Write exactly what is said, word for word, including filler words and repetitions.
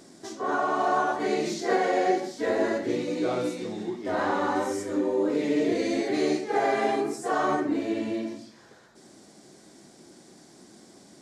Ach, ich schätze dich, dass du, dass du ewig denkst an mich.